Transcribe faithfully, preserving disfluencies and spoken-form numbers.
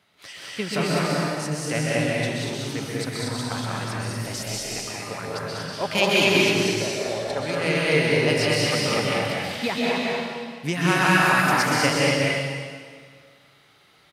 Okay, skal vi lade til? Ja. Vi har faktisk